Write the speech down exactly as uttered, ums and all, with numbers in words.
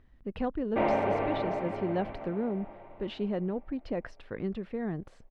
The Kelpie looked suspicious as he left the room, but she had no pretext for interference.